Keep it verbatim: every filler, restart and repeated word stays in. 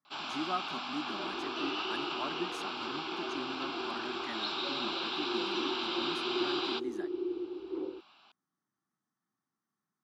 जिवा खपली गव्हाचें पीठ आनी ऑर्बिट साखरमुक्त च्युइंगम ऑर्डर केल्या पूण म्हाका ती डिलिव्हरी एकोणीस उपरांत केल्ली जाय.